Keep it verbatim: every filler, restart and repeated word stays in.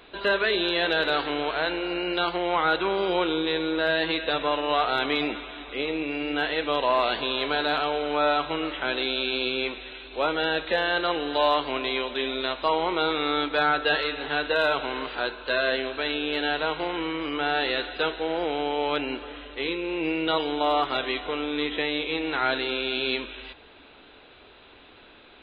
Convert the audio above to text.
تبين له أنه عدو لله تبرأ منه إن إبراهيم لأواه حليم وما كان الله ليضل قوما بعد إذ هداهم حتى يبين لهم ما يتقون إن الله بكل شيء عليم.